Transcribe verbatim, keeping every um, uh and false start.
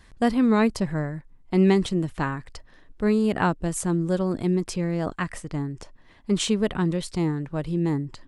Let him write to her and mention the fact, bringing it up as some little immaterial accident, and she would understand what he meant.